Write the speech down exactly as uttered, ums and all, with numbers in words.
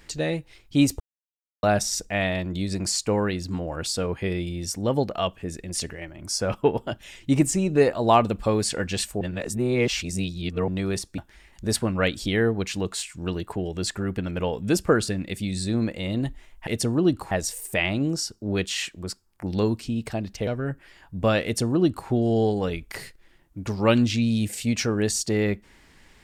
today. He's less and using stories more, so he's leveled up his Instagramming. So you can see that a lot of the posts are just for the cheesy, the newest. This one right here, which looks really cool. This group in the middle. This person, if you zoom in, it's a really cool, has fangs, which was low-key kind of takeover, but it's a really cool, like, grungy, futuristic